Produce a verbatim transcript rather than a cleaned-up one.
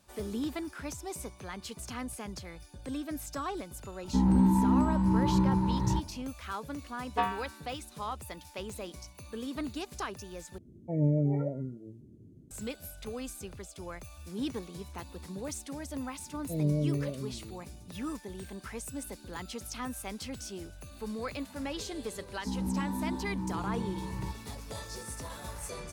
Believe in Christmas at Blanchardstown Centre. Believe in style inspiration with Zara, Bershka, B T two, Calvin Klein, The North Face, Hobbs and Phase eight. Believe in gift ideas with Smith's Toys Superstore. We believe that with more stores and restaurants than you could wish for, you'll believe in Christmas at Blanchardstown Centre too. For more information, visit blanchardstown centre dot I E.